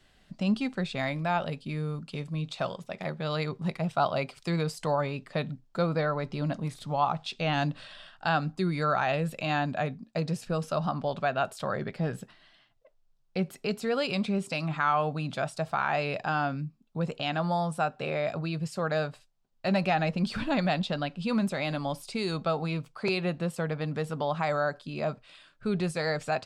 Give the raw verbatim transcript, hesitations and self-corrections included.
Thank you for sharing that. Like, you gave me chills. Like, I really, like, I felt like through the story could go there with you and at least watch and um, through your eyes. And I, I just feel so humbled by that story, because it's, it's really interesting how we justify um, with animals that they, we've sort of, and again, I think you and I mentioned, like, humans are animals too, but we've created this sort of invisible hierarchy of who deserves that